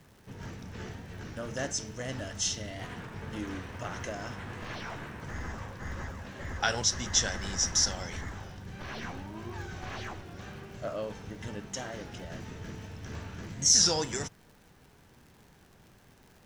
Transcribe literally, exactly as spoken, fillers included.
No, that's Rena-chan, you baka. I don't speak Chinese, I'm sorry. Uh-oh, you're gonna die again. This is all your